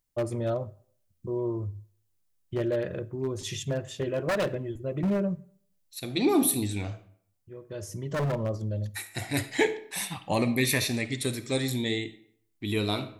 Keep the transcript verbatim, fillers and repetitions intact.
lazım ya. Bu yele, bu şişme şeyler var ya ben yüzme bilmiyorum. Sen bilmiyor musun yüzme? Yok ya simit almam lazım benim. Oğlum beş yaşındaki çocuklar yüzmeyi biliyor lan.